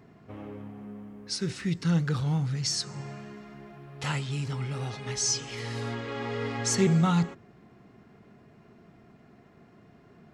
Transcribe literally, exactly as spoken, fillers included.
Ce fut un grand vaisseau, taillé dans l'or massif. Ses mâts